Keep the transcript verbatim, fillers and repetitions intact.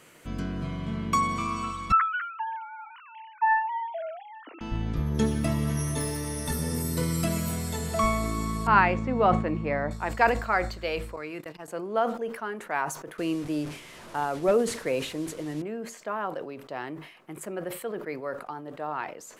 Hi, Sue Wilson here. I've got a card today for you that has a lovely contrast between the uh, rose creations in a new style that we've done and some of the filigree work on the dies.